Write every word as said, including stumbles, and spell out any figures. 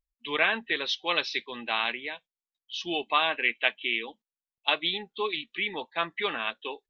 Durante la scuola secondaria, suo padre Takeo ha vinto il primo campionato